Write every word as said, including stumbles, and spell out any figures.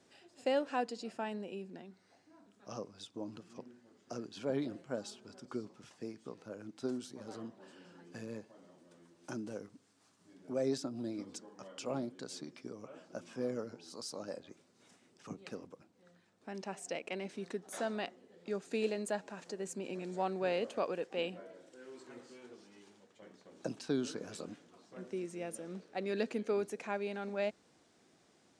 Phil, how did you find the evening? Oh, it was wonderful. I was very impressed with the group of people, their enthusiasm uh, and their ways and means of trying to secure a fairer society for Kilburn. Fantastic. And if you could sum it, your feelings up after this meeting in one word, what would it be? Enthusiasm. Enthusiasm. And you're looking forward to carrying on work?